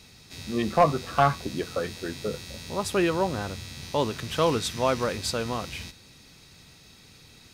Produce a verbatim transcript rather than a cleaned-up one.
You can't just hack at your way through it. Well, that's where you're wrong, Adam. Oh, the controller's vibrating so much.